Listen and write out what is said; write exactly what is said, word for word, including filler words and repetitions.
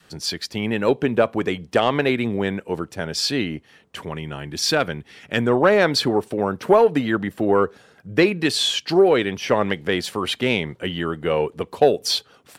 sixteen and opened up with a dominating win over Tennessee, twenty-nine to seven. And the Rams, who were four and twelve the year before, they destroyed in Sean McVay's first game a year ago the Colts,